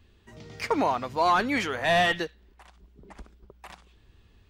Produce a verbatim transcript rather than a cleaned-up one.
Come on, Yvonne, use your head!